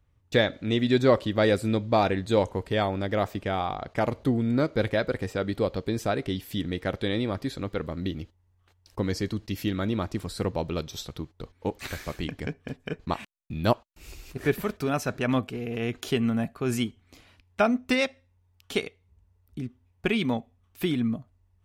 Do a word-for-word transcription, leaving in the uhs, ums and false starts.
Cioè, nei videogiochi vai a snobbare il gioco che ha una grafica cartoon, perché? Perché sei abituato a pensare che i film e i cartoni animati sono per bambini. Come se tutti i film animati fossero Bob l'Aggiustatutto o Peppa Pig. Ma no. E per fortuna sappiamo che, che non è così. Tant'è che il primo film